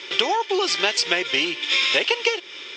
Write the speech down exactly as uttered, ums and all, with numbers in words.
Adorable as Mets may be, they can get